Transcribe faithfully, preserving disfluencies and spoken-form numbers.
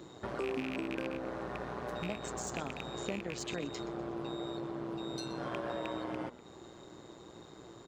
Next stop, Center Street.